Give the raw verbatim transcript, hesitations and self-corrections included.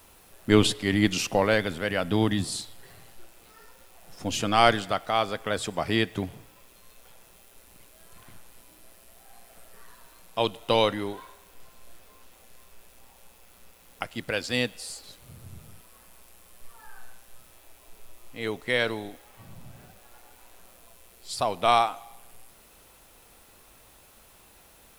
meus queridos colegas vereadores, funcionários da Casa Clécio Barreto, auditório aqui presentes, eu quero saudar